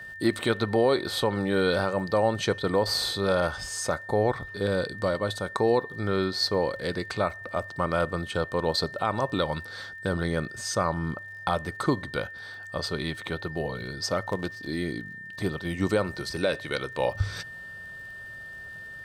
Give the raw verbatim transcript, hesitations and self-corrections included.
I F K Göteborg som ju häromdagen köpte loss eh, Sakor, eh, Baybash Sakor. Nu så är det klart att man även köper loss ett annat lån, nämligen Sam Adekugbe, alltså i F K Göteborg. Sakor tillhörde Juventus, det lät ju väldigt bra.